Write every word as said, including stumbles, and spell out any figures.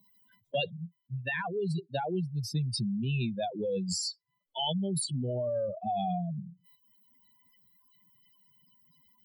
But that was that was the thing to me that was almost more um,